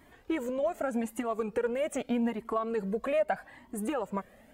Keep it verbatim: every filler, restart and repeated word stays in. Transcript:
и вновь разместила в интернете и на рекламных буклетах, сделав